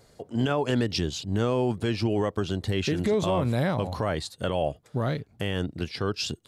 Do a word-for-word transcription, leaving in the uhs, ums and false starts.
no images, no visual representations it goes of, on now. of Christ at all. Right. And the church